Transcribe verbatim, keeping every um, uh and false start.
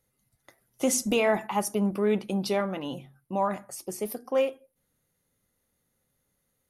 This beer has been brewed in Germany, more specifically